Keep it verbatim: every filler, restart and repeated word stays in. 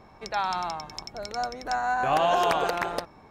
감사합니다. 감사합니다. 야.